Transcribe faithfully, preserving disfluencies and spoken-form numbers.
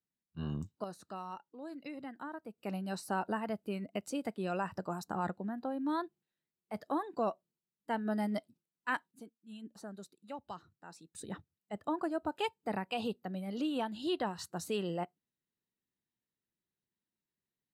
Mm. Koska luin yhden artikkelin, jossa lähdettiin, että siitäkin jo lähtökohdasta argumentoimaan, että onko tämmöinen äh, niin sanotusti jopa, taas hipsuja, että onko jopa ketterä kehittäminen liian hidasta sille,